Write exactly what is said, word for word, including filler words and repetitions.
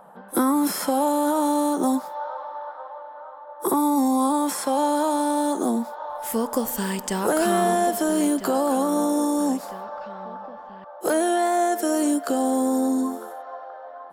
I'll follow. Oh, I'll follow. Vocalfy dot com. Wherever you go, wherever you go.